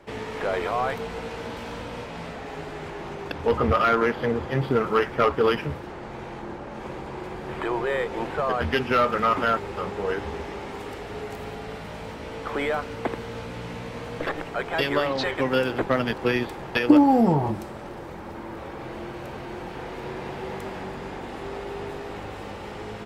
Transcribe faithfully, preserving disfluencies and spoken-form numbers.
Gauge high. Welcome to iRacing's incident rate calculation. Still there, inside. It's a good job they're not marathon employees. Clear. Okay, stay low, whoever that is in front of me, please. Stay low. Ooh.